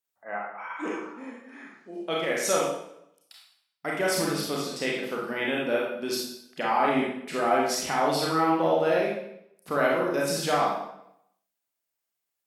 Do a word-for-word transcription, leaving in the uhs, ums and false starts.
Yeah. Okay, so I guess we're just supposed to take it for granted that this guy who drives cows around all day, forever, that's his job.